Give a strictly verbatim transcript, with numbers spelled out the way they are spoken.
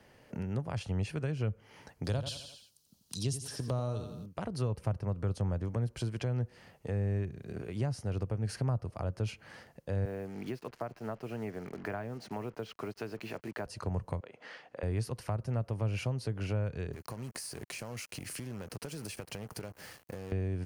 No właśnie, mi się wydaje, że gracz jest chyba bardzo otwartym odbiorcą mediów, bo on jest przyzwyczajony, yy, jasne, że do pewnych schematów, ale też yy, jest otwarty na to, że nie wiem, grając może też korzystać z jakiejś aplikacji komórkowej. Yy, jest otwarty na towarzyszące grze yy, komiksy, książki, filmy. To też jest doświadczenie, które yy,